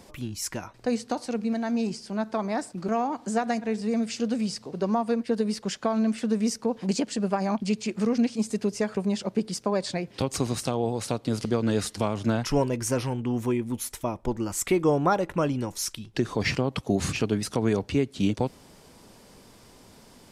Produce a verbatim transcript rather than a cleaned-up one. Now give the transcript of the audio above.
Pińska. To jest to, co robimy na miejscu. Natomiast gro zadań realizujemy w środowisku domowym, w środowisku szkolnym, w środowisku, gdzie przybywają dzieci w różnych instytucjach, również opieki społecznej. To, co zostało ostatnio zrobione, jest ważne. Członek zarządu województwa podlaskiego Marek Malinowski. Tych ośrodków środowiskowej opieki pod